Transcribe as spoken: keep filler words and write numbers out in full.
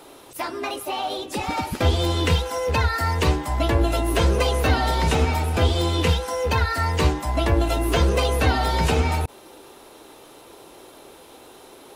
Somebody say just ding ding dong, ring a ding ding they say. Just ding ding dong, ring a ding ding they say.